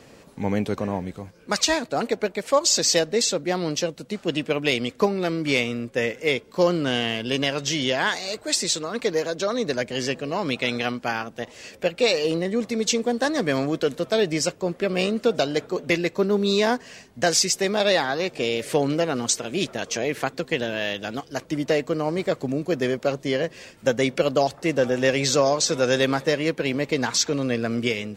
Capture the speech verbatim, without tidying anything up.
momento economico? Ma certo, anche perché forse se adesso abbiamo un certo tipo di problemi con l'ambiente e con eh, l'energia, e queste sono anche le ragioni della crisi economica in gran parte, perché negli ultimi cinquanta anni abbiamo avuto il totale disaccoppiamento dell'economia dal sistema reale che fonda la nostra vita, cioè il fatto che la, la, l'attività economica comunque deve partire da dei prodotti, da delle risorse, da delle materie prime che nascono nell'ambiente.